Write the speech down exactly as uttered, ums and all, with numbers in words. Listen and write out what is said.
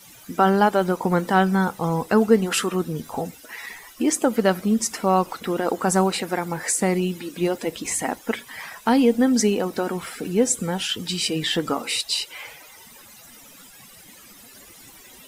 Ballada dokumentalna o Eugeniuszu Rudniku. Jest to wydawnictwo, które ukazało się w ramach serii Biblioteki Sepr, a jednym z jej autorów jest nasz dzisiejszy gość.